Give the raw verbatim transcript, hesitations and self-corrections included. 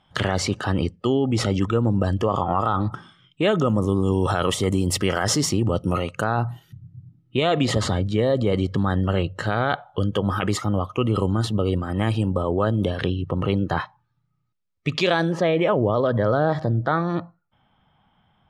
Kreasikan itu bisa juga membantu orang-orang. Ya gak melulu harus jadi inspirasi sih buat mereka. Ya bisa saja jadi teman mereka untuk menghabiskan waktu di rumah sebagaimana himbauan dari pemerintah. Pikiran saya di awal adalah tentang